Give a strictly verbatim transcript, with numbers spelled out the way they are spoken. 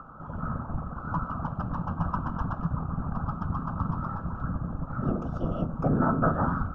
ये कितना बड़ा